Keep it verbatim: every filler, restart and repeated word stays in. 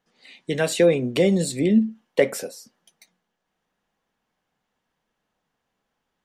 Y nació en Gainesville, Texas.